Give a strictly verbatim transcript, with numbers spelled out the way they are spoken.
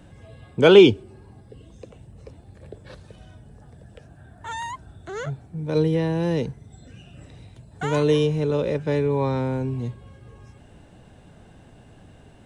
Valley. Valley ơi. Valley, hello everyone.